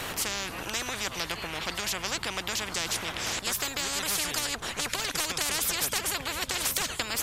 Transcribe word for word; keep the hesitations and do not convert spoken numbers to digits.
Це неймовірна допомога, дуже велика, ми дуже вдячні. Jestem Białorusinką i Polką teraz, już tak z obywatelstwem.